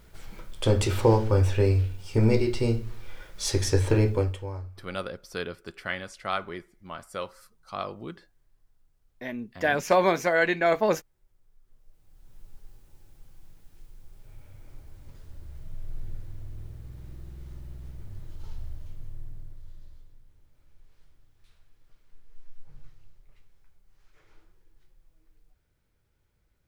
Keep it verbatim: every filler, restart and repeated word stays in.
twenty-four point three, humidity sixty-three point one. To another episode of the Trainers Tribe with myself, Kyle Wood. And, and... Dale Solomon. I'm sorry, I didn't know if I was...